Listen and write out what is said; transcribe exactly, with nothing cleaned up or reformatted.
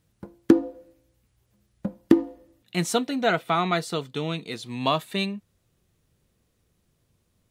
And something that I found myself doing is muffing